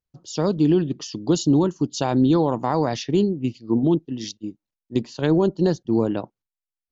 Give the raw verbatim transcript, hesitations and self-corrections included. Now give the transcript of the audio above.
Besεud ilul deg useggas n walef u tesεemya u ṛebεa u εecrin deg tgemmunt n Lejdid, deg tɣiwant n At Dwala.